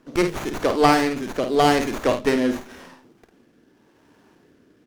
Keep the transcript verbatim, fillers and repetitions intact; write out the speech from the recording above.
gifts, it's got lines, it's got lives, it's got dinners.